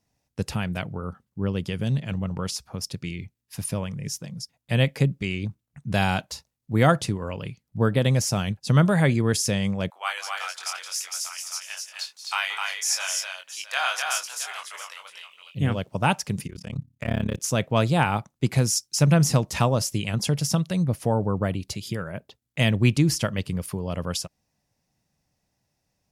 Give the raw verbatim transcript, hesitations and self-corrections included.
the time that we're really given and when we're supposed to be fulfilling these things. And it could be that we are too early. We're getting a sign. So remember how you were saying, like, why does God just give us signs? And I said, he does, because we don't know what they mean. And you're like, well, that's confusing. And it's like, well, yeah, because sometimes he'll tell us the answer to something before we're ready to hear it. And we do start making a fool out of ourselves.